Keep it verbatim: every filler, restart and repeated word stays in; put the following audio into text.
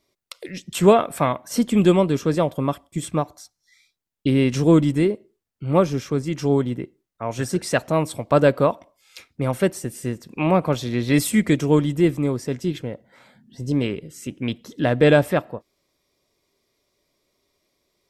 Tu vois, enfin, si tu me demandes de choisir entre Marcus Smart et Jrue Holiday, moi, je choisis Jrue Holiday. Alors, je sais que certains ne seront pas d'accord, mais en fait, c'est, c'est... moi, quand j'ai, j'ai su que Jrue Holiday venait au Celtics, je me... j'ai dit, mais c'est mais la belle affaire, quoi.